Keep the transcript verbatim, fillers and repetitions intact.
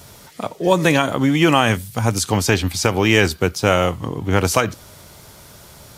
Uh, one thing, I, I mean, you and I have had this conversation for several years, but uh, we've had a slight